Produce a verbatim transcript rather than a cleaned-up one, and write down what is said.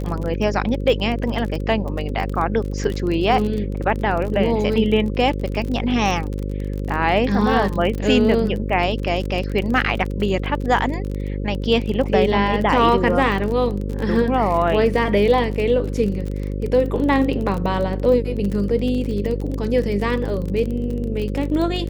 mà người theo dõi nhất định ấy, tức nghĩa là cái kênh của mình đã có được sự chú ý ấy, ừ. thì bắt đầu lúc đấy sẽ đi liên kết với các nhãn hàng. Đấy, xong à, bắt đầu mới xin ừ. được những cái cái cái khuyến mại đặc biệt hấp dẫn này kia, thì lúc thì đấy là mới đẩy cho được khán giả, đúng không? Đúng rồi. Ngoài ra đấy là cái lộ trình. Thì tôi cũng đang định bảo bà là tôi bình thường tôi đi thì tôi cũng có nhiều thời gian ở bên mấy các nước ý,